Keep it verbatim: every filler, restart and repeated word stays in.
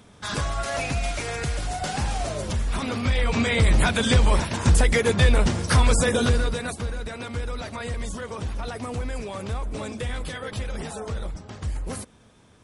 I'm the mailman, I deliver, take her to dinner, conversate a little, then I split her down the middle like Miami's river. I like my women one up, one down, carrot kiddo, here's a riddle.